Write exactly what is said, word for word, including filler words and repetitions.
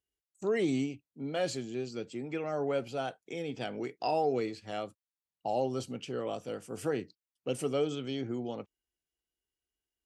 free messages that you can get on our website anytime. We always have all this material out there for free. But for those of you who want to